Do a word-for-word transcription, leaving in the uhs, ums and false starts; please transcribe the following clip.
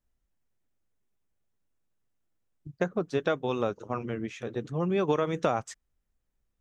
দেখো, যেটা বললা ধর্মের বিষয়, যে ধর্মীয় গোঁড়ামি তো আছে।